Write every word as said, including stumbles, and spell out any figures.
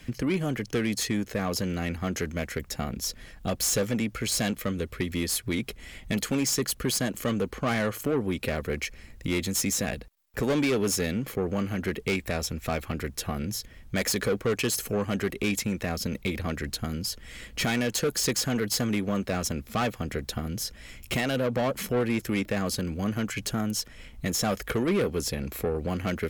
three hundred thirty-two thousand nine hundred metric tons, up seventy percent from the previous week and twenty-six percent from the prior four-week average, the agency said. Colombia was in for one hundred eight thousand five hundred tons. Mexico purchased four hundred eighteen thousand eight hundred tons. China took six hundred seventy-one thousand five hundred tons. Canada bought forty-three thousand one hundred tons. And South Korea was in for one hundred